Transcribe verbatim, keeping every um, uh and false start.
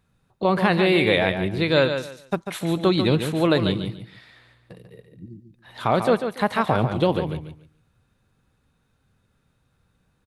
光看这个呀，你这个他出都已经出了，你好像就他他好像不叫文明。